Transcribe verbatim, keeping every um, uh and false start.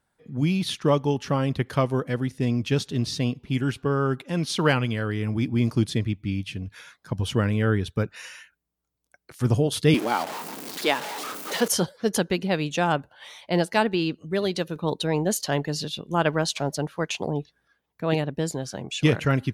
We struggle trying to cover everything just in Saint Petersburg and surrounding area. And we, we include Saint Pete Beach and a couple of surrounding areas. But for the whole state, wow. Yeah, that's a, that's a big, heavy job. And it's got to be really difficult during this time because there's a lot of restaurants, unfortunately, going out of business, I'm sure. Yeah, trying to keep